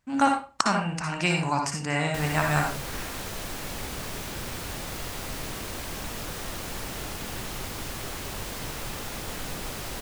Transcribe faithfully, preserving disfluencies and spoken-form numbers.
심각한 단계인 것 같은데, 왜냐면